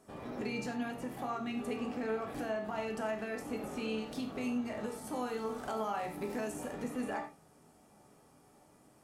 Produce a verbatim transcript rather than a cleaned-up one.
Regenerative farming, taking care of the biodiversity, keeping the soil alive, because this is